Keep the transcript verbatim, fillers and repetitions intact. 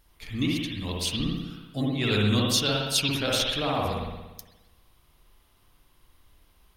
nicht nutzen, um ihre Nutzer zu versklaven.